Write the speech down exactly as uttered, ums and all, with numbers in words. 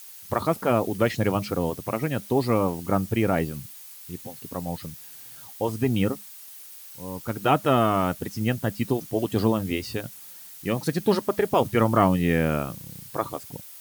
Прохаска удачно реваншировал это поражение, тоже в Гран-при Rising, японский промоушен. Оздемир, когда-то претендент на титул в полутяжелом весе. И он, кстати, тоже потрепал в первом раунде Прохаску.